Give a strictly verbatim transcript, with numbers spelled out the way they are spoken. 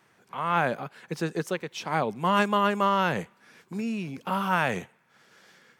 I. It's a, it's like a child. My, my, my. Me, I.